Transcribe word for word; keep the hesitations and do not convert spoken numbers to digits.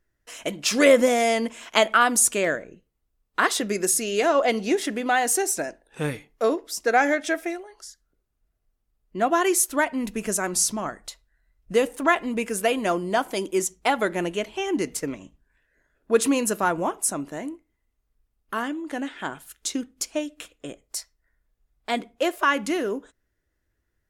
and driven, and I'm scary. I should be the C E O, and you should be my assistant. Hey. Oops, did I hurt your feelings? Nobody's threatened because I'm smart. They're threatened because they know nothing is ever going to get handed to me. Which means if I want something, I'm going to have to take it. And if I do,